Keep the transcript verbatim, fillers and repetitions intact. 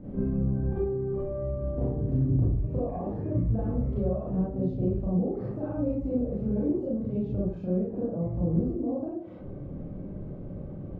Vor achtundzwanzig Jahren hat der Stefan Muck zusammen mit seinem Freund Christoph Schröter angefangen Musik machen.